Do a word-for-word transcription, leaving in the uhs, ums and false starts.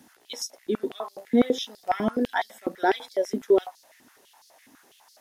ist im europäischen Rahmen ein Vergleich der Situation